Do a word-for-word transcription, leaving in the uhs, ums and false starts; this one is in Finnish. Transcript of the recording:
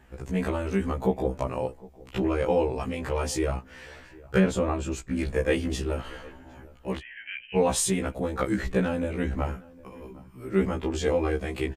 että minkälainen ryhmän kokoonpano tulee olla, minkälaisia persoonallisuuspiirteitä ihmisillä olisi olla siinä, kuinka yhtenäinen ryhmä, ryhmän tulisi olla jotenkin